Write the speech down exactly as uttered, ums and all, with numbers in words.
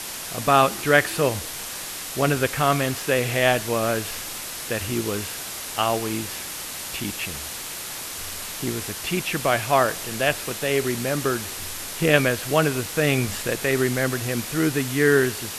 about Drexel, one of the comments they had was that he was always teaching. He was a teacher by heart, and that's what they remembered him as. One of the things that they remembered him through the years is